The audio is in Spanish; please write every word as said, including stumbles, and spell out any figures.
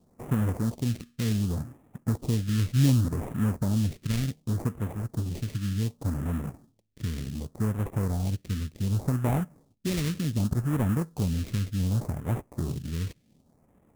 Claro, con esto nos ayuda. Estos diez nombres nos van a mostrar ese proceso que dice seguido con el nombre, que lo quiero restaurar, que lo quiero salvar, y a la vez nos van prefigurando con esas nuevas alas que Dios